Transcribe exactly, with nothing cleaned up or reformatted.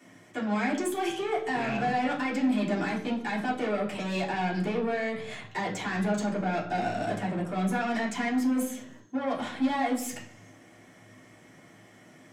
the more I dislike it, um, yeah. but I don't. I didn't hate them. I think I thought they were okay. Um, they were at times. I'll talk about uh, Attack of the Clones. That one at times was well, yeah, it's.